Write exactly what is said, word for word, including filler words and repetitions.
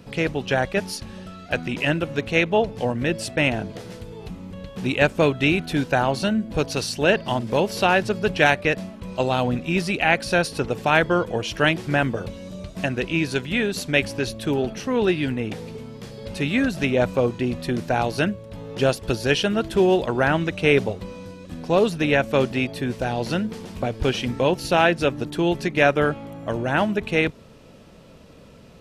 cable jackets at the end of the cable or mid-span. The F O D two thousand puts a slit on both sides of the jacket, allowing easy access to the fiber or strength member. And the ease of use makes this tool truly unique. To use the F O D two thousand, just position the tool around the cable. Close the F O D two thousand by pushing both sides of the tool together around the cable